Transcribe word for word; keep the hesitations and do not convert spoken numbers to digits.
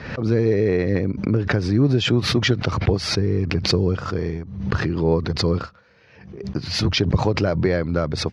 זה מרכזיות, זה סוג של תחפושת לצורך בחירות, לצורך סוג של פחות להביע עמדה בסוף.